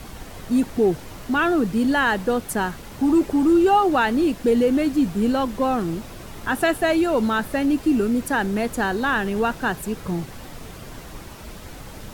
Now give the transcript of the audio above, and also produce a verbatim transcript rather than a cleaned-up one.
Ipò márùndínláàádọ́ta Kurukuru yóò wà ní ìpele méjìdínlọ́gọ́rùn-ún. Afẹ́fẹ́ yóò máa fẹ́ ní kìlómítà mẹ́ta láàárín wákàtí kan.